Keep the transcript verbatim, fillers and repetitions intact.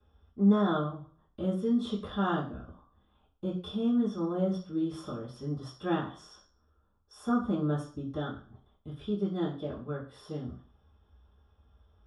Now, as in Chicago, it came as a last resource in distress. Something must be done if he did not get work soon.